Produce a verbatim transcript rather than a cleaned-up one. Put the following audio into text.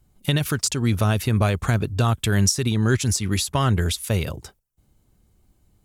and efforts to revive him by a private doctor and city emergency responders failed.